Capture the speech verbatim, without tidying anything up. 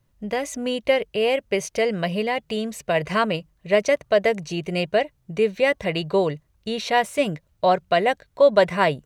दस metre air pistol महिला team स्पर्धा में रजत पदक जीतने पर दिव्या थडिगोल, ईशा सिंह और पलक को बधाई।